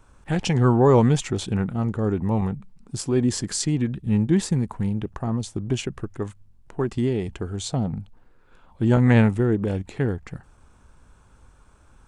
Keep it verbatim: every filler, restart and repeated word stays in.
Hatching her royal mistress in an unguarded moment, this lady succeeded in inducing the queen to promise the bishopric of Poitiers to her son, a young man of very bad character.